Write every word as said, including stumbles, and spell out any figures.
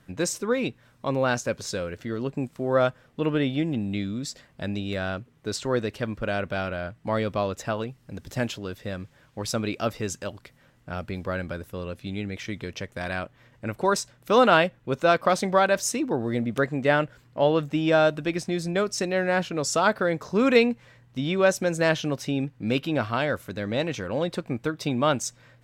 This three on the last episode. If you're looking for a little bit of union news and the uh, the story that Kevin put out about uh, Mario Balotelli and the potential of him or somebody of his ilk uh, being brought in by the Philadelphia Union, make sure you go check that out. And of course, Phil and I with uh, Crossing Broad F C, where we're going to be breaking down all of the uh, the biggest news and notes in international soccer, including the U S men's national team making a hire for their manager. It only took them thirteen months